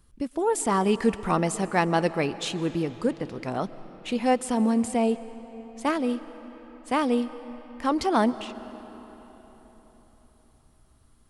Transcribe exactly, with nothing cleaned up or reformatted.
Before Sally could promise her grandmother Great she would be a good little girl, she heard someone say, "Sally, Sally, come to lunch."